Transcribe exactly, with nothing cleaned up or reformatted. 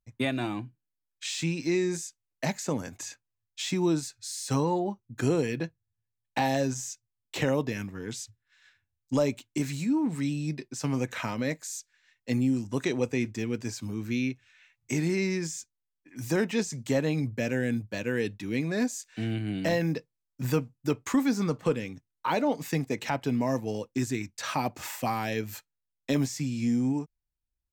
Yeah, no. She is excellent. She was so good as Carol Danvers. Like, if you read some of the comics and you look at what they did with this movie, it is, they're just getting better and better at doing this. Mm-hmm. And the the proof is in the pudding. I don't think that Captain Marvel is a top five M C U